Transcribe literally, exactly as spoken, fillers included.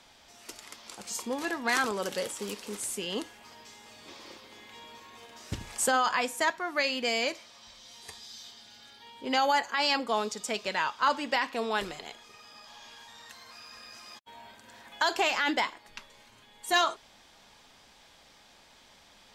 I'll just move it around a little bit so you can see. So I separated. You know what? I am going to take it out. I'll be back in one minute. Okay, I'm back. So